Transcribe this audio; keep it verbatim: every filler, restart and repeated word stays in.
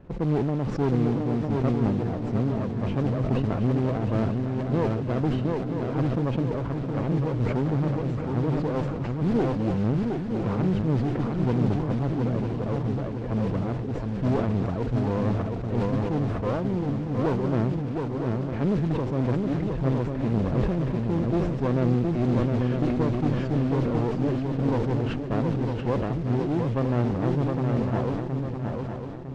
bei mir immer noch so ein Platz in meinem Herzen. Wahrscheinlich auch durch Anliegen, aber ja, dadurch habe ich dann wahrscheinlich auch gar nicht auf dem Schirm gehabt, aber so auf Spieleebene gar nicht mehr so viel Zuwendung bekommen hat oder eigentlich auch ein Kandidat ist für eine weitere Entwicklung, Form, wie auch immer. Kann natürlich auch sein, dass ich nicht haben, dass keine Weiterentwicklung ist, sondern eben ein Stichwort funktioniert. Also ich bin auch so gespannt, wie das Sport irgendwann mal ein Auge